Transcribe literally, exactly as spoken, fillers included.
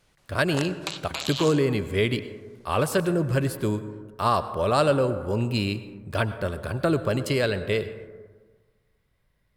కాని తట్టుకోలేని వేడి, అలసటను భరిస్తూ ఆ పొలాలలో వంగి గంటలు గంటలు పని చెయ్యాలంటే.